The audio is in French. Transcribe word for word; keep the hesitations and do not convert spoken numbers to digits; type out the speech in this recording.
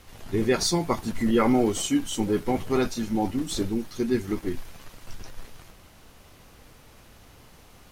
Les versants, particulièrement au sud, sont des pentes relativement douces et donc très développées.